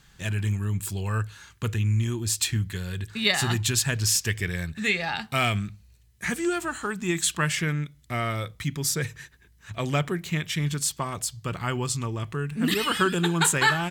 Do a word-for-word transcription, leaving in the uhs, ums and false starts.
editing room floor, but they knew it was too good. Yeah. So they just had to stick it in. Yeah. Um, have you ever heard the expression, uh, people say, a leopard can't change its spots, but I wasn't a leopard? Have you ever heard anyone say that?